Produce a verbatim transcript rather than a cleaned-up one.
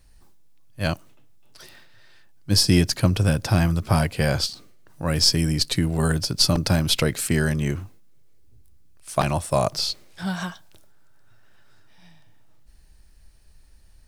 Yeah. Missy, it's come to that time in the podcast where I say these two words that sometimes strike fear in you. Final thoughts.